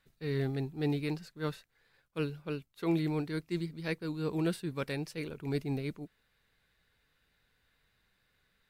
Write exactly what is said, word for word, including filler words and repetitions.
Øh, men, men igen, så skal vi også holde, holde tungen lige i munden. Det er jo ikke det, vi, vi har ikke været ude og undersøge, hvordan taler du med din nabo.